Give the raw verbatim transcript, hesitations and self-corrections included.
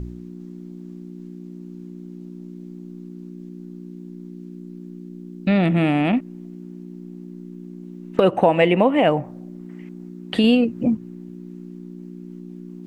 Uhum. Foi como ele morreu. Que